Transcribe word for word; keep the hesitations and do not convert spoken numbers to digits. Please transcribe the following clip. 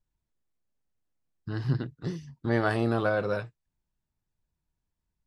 Me imagino, la verdad.